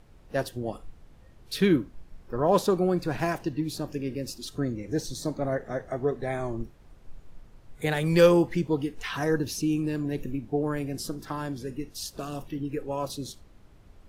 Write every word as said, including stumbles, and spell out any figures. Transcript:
That's one. Two, they're also going to have to do something against the screen game. This is something I, I, I wrote down. And I know people get tired of seeing them. They can be boring, and sometimes they get stuffed and you get losses.